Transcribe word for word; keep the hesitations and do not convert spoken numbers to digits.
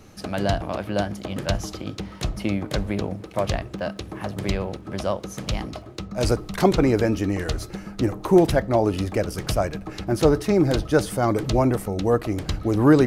So I learned, what I've learned at university to a real project that has real results at the end. As a company of engineers, you know, cool technologies get us excited. And so the team has just found it wonderful working with really